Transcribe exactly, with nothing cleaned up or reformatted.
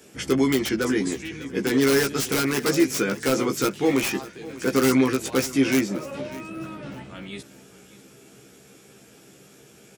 чтобы уменьшить давление. Это невероятно странная позиция — отказываться от помощи, которая может спасти жизнь.